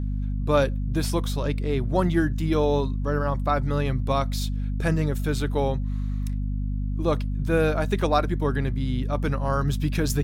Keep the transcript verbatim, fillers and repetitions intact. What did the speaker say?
but this looks like a one-year deal, right around five million bucks, pending a physical. Look, the I think a lot of people are going to be up in arms because the